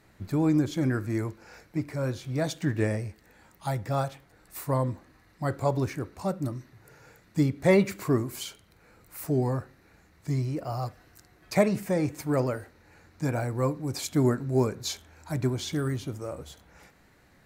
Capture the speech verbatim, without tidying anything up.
doing this interview because yesterday I got from my publisher Putnam the page proofs for the uh, Teddy Fay thriller that I wrote with Stuart Woods. I do a series of those.